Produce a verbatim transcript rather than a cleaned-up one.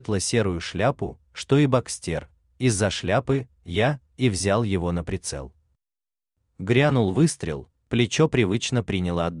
светло-серую шляпу, что и Бакстер. Из-за шляпы я и взял его на прицел. Грянул выстрел, плечо привычно приняло отдачу.